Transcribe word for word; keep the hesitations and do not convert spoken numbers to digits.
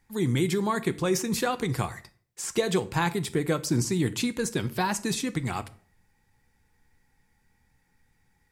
every major marketplace and shopping cart. Schedule package pickups and see your cheapest and fastest shipping options.